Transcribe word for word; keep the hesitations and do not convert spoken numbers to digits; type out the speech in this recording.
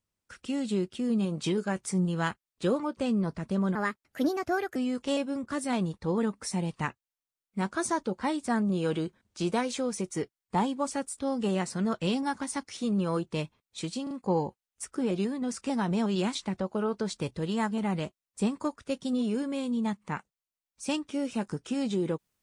きゅうじゅうきゅうねんじゅうがつには、上御殿の建物は国の登録有形文化財に登録された。中里海山による時代小説、大菩薩峠やその映画化作品において、主人公、机龍之介が目を癒したところとして取り上げられ、全国的に有名になった。せんきゅうひゃくきゅうじゅうろく